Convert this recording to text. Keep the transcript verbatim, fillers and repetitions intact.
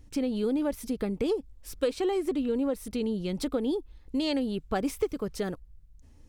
ఇచ్చిన యూనివర్సిటీ కంటే స్పెషలైజ్డ్ యూనివర్సిటీని ఎంచుకొని నేను ఈ పరిస్థితికొచ్చాను.